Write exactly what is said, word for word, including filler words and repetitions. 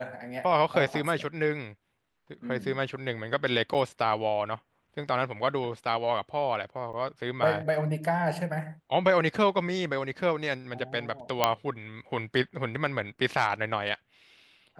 อันเงี้ยพ่อเขาเคยซื้อมาชุดหนึ่งอืมเคยซื้อมาชุดหนึ่งมันก็เป็นเลโก้ Star Wars เนาะซึ่งตอนนั้นผมก็ดู Star Wars กับพ่อแหละพ่อก็ซื้อไบมาไบโอนิก้าใช่ไหมอ๋อไบโอนิเคิลก็มีไบโอนิเคิลเนี่ยมันอ๋อจะเป็นแบบตัวหุ่นหุ่นปิหุ่นที่มันเหมือนปีศาจหน่อยๆอ่ะ